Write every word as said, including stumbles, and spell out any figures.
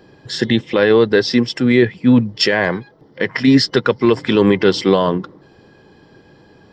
City flyover, there seems to be a huge jam, at least a couple of kilometers long.